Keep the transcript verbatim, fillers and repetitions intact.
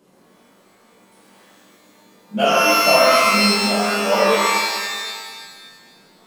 None of these parts are always